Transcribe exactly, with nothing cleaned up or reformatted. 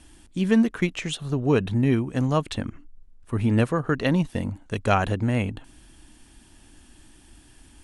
Even the creatures of the wood knew and loved him, for he never hurt anything that God had made.